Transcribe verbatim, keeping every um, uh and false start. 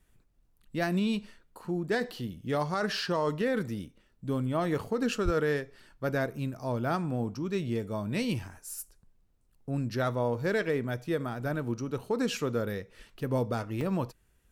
یعنی کودکی یا هر شاگردی دنیای خودشو داره و در این عالم موجود یگانه‌ای هست. اون جواهر قیمتی معدن وجود خودش رو داره که با بقیه مت...